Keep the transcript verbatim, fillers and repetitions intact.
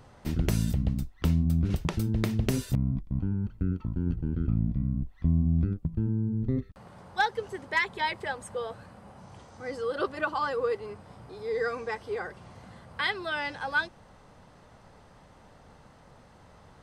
Welcome to the Backyard Film School, where there's a little bit of Hollywood in your own backyard. I'm Lauren, along